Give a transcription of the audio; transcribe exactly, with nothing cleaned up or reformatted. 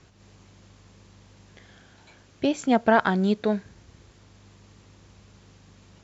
песня про аниту